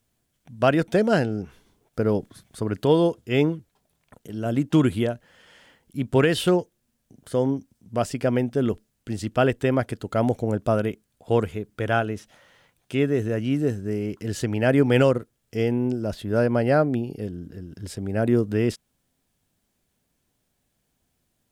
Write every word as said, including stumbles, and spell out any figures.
varios temas, en, pero sobre todo en la liturgia, y por eso son básicamente los principales temas que tocamos con el padre Jorge Perales, que desde allí, desde el Seminario Menor en la ciudad de Miami, el, el, el seminario de